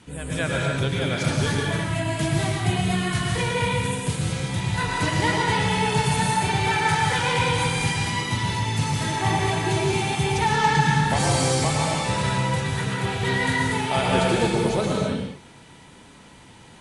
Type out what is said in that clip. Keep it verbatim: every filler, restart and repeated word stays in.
Mira, mira la sintonía, la sintonía. Ah, estoy de todos los años.